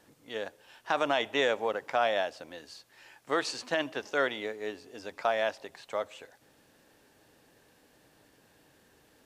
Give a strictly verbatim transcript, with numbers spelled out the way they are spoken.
yeah, have an idea of what a chiasm is. Verses ten to thirty is, is a chiastic structure.